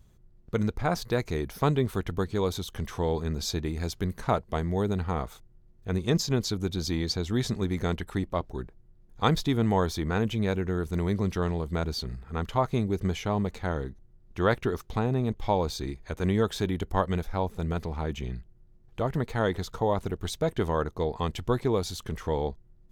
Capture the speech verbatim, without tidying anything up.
But in the past decade, funding for tuberculosis control in the city has been cut by more than half, and the incidence of the disease has recently begun to creep upward. I'm Stephen Morrissey, managing editor of the New England Journal of Medicine, and I'm talking with Michelle McCarrig, Director of Planning and Policy at the New York City Department of Health and Mental Hygiene. Doctor McCarrig has co-authored a perspective article on tuberculosis control